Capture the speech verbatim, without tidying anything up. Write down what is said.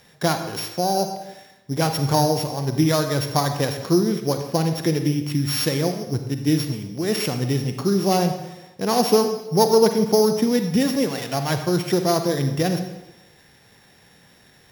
got this fall. We got some calls on the Be Our Guest podcast cruise, what fun it's going to be to sail with the Disney Wish on the Disney Cruise Line, and also what we're looking forward to at Disneyland on my first trip out there in Dennis.